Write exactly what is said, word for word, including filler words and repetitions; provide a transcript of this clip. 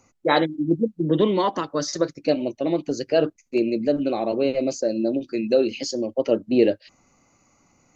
يعني بدون بدون ما اقطعك واسيبك تكمل، طالما انت ذكرت ان بلادنا العربيه مثلا ان ممكن الدوري يتحسم من فتره كبيره،